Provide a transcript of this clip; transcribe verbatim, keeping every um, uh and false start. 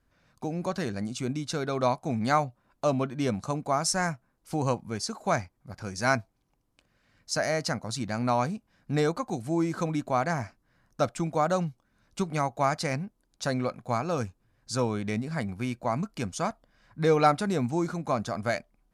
Cũng có thể là những chuyến đi chơi đâu đó cùng nhau ở một địa điểm không quá xa, phù hợp về sức khỏe và thời gian. Sẽ chẳng có gì đáng nói nếu các cuộc vui không đi quá đà, tập trung quá đông, chúc nhau quá chén, tranh luận quá lời, rồi đến những hành vi quá mức kiểm soát, đều làm cho niềm vui không còn trọn vẹn.